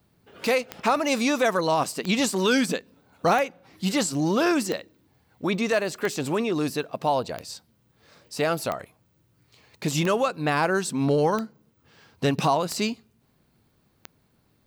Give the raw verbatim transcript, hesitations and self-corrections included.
Okay? How many of you have ever lost it? You just lose it, right? You just lose it. We do that as Christians. When you lose it, apologize. Say, I'm sorry. Because you know what matters more than policy?